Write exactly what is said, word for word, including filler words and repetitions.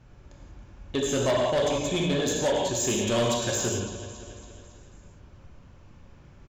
It's about forty-three minutes walk to Saint John's Crescent.